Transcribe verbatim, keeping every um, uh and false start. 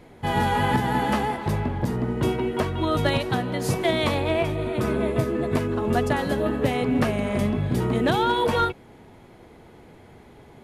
Will they understand how much I love that man? And oh,